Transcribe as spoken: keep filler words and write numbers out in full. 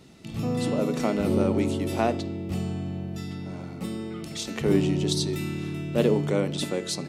So whatever kind of uh, week you've had, uh, I just encourage you just to let it all go and just focus on